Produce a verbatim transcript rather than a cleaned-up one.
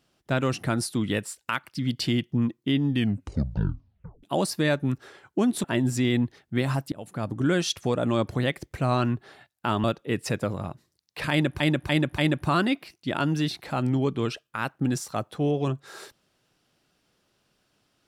Dadurch kannst du jetzt Aktivitäten in dem Produkt auswerten und zu einsehen, wer hat die Aufgabe gelöscht, wurde ein neuer Projektplan, et cetera. Keine, keine, keine, keine Panik. Die Ansicht kann nur durch Administratoren